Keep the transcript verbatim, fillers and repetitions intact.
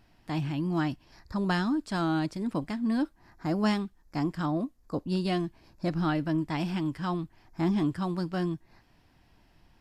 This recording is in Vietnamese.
tại hải ngoại, thông báo cho chính phủ các nước, hải quan, cảng khẩu, cục di dân, hiệp hội vận tải hàng không, hãng hàng không vân vân